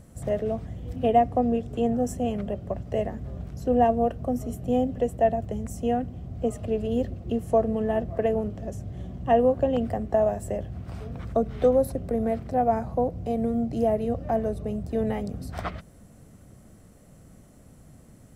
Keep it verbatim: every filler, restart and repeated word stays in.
hacerlo era convirtiéndose en reportera. Su labor consistía en prestar atención, escribir y formular preguntas, algo que le encantaba hacer. Obtuvo su primer trabajo en un diario a los veintiún años.